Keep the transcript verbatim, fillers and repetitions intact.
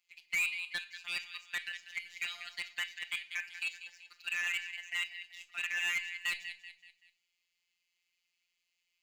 culturais, culturais,